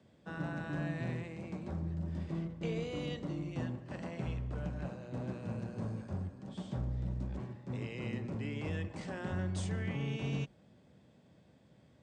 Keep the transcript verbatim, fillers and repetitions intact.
Indian papers, Indian country.